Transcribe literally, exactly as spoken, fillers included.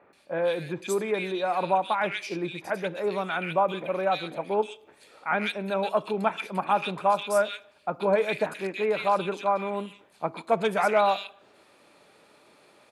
الدستورية اللي أربعة عشر اللي تتحدث أيضا عن باب الحريات والحقوق، عن أنه أكو محاكم خاصة، أكو هيئة تحقيقية خارج القانون، أكو قفز على